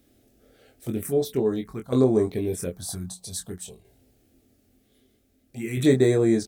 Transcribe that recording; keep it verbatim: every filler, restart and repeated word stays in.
For the full story, click on the link in this episode's description. The A J Daily is